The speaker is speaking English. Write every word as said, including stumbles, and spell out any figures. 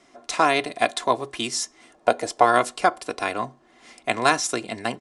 tied at twelve apiece, but Kasparov kept the title. And lastly, in nineteen